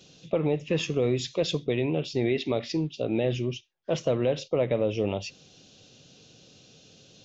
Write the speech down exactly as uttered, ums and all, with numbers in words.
permet fer sorolls que superin els nivells màxims admesos establerts per a cada zona.